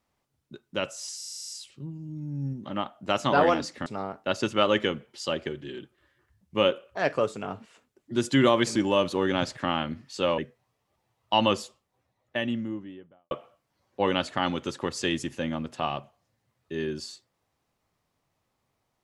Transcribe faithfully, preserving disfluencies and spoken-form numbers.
That's I'm not. That's not that organized crime. Not. That's just about like a psycho dude. But yeah, close enough. This dude obviously loves organized crime. So like, almost any movie about organized crime with the Scorsese thing on the top is